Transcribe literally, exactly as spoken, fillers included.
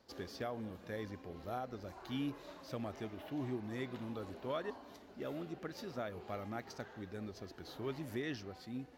especial em hotéis e pousadas aqui, São Mateus do Sul, Rio Negro, União da Vitória, e aonde precisar. É o Paraná que está cuidando dessas pessoas e vejo assim